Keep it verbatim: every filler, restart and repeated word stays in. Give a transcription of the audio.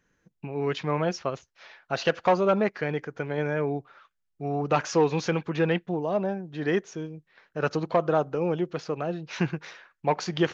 O último é o mais fácil. Acho que é por causa da mecânica também, né? O, o Dark Souls um você não podia nem pular, né? Direito, você... era todo quadradão ali o personagem. Mal conseguia